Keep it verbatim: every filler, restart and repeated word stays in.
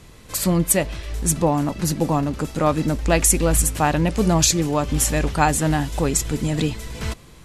Sunce zbog onog, zbog onog providnog pleksiglasa stvara nepodnošljivu atmosferu kazana koji ispod nje vri.